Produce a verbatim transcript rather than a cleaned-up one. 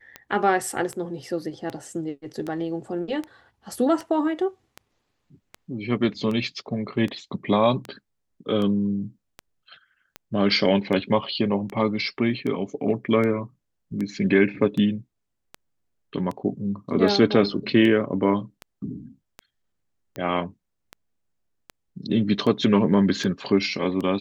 Aber es ist alles noch nicht so sicher. Das sind jetzt Überlegungen von mir. Hast du was vor heute? Also ich habe jetzt noch nichts Konkretes geplant. Ähm, Mal schauen, vielleicht mache ich hier noch ein paar Gespräche auf Outlier, ein bisschen Geld verdienen. Dann mal gucken. Also das Ja, Wetter ist okay, aber ja, irgendwie trotzdem noch immer ein bisschen frisch. Also da